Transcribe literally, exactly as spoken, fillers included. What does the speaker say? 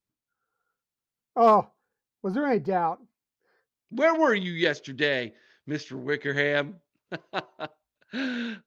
Oh, was there any doubt? Where were you yesterday, Mister Wickerham?